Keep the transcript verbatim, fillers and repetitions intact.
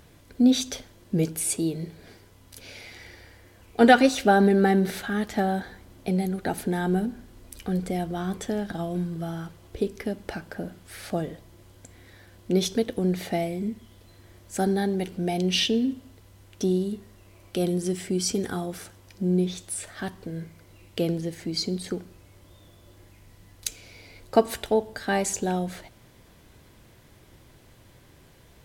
nicht mitziehen. Und auch ich war mit meinem Vater in der Notaufnahme und der Warteraum war pickepacke voll. Nicht mit Unfällen, sondern mit Menschen, die Gänsefüßchen auf nichts hatten, Gänsefüßchen zu. Kopfdruck, Kreislauf,